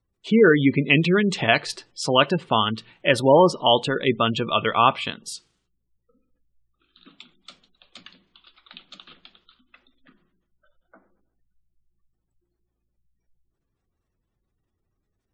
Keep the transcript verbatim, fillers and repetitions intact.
Here you can enter in text, select a font, as well as alter a bunch of other options.